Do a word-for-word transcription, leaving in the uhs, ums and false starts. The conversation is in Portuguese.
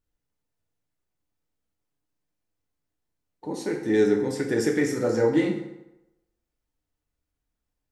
Com certeza, com certeza. Você pensa em trazer alguém?